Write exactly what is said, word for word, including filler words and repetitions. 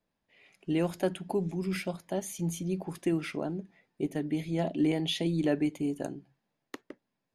Lehortatuko buru-sorta zintzilik urte osoan, eta berria lehen sei hilabeteetan.